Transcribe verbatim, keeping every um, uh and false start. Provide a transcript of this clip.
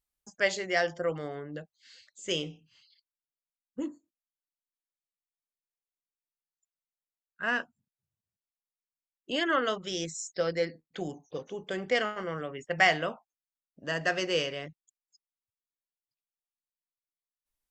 specie di altro mondo. Sì. Ah, io non l'ho visto del tutto, tutto intero non l'ho visto. È bello? Da, da vedere?